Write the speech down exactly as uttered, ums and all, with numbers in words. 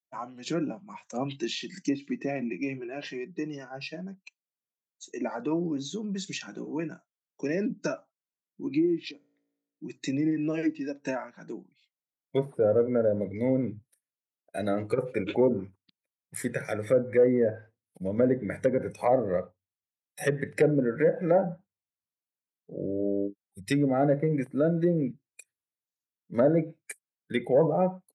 يا عم جولة، ما احترمتش الجيش بتاعي اللي جاي من آخر الدنيا عشانك. العدو الزومبيس مش عدونا، كن انت وجيشك والتنين النايتي ده بتاعك عدوي. بص يا راجنر يا مجنون، انا انقذت الكل وفي تحالفات جايه وممالك محتاجه تتحرك. تحب تكمل الرحله وتيجي معانا كينجز لاندنج؟ ملك ليك وضعك